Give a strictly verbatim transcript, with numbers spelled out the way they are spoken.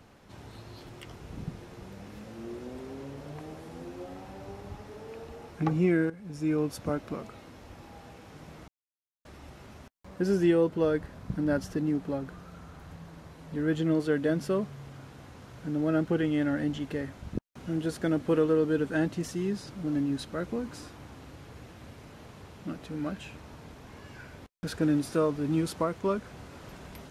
And here is the old spark plug. This is the old plug, and that's the new plug. The originals are Denso, and the one I'm putting in are N G K. I'm just going to put a little bit of anti-seize on the new spark plugs. Not too much. Just going to install the new spark plug.